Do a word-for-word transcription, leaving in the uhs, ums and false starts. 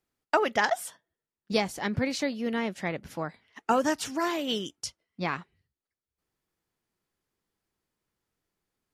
Oh, it does? Yes, I'm pretty sure you and I have tried it before. Oh, that's right. Yeah.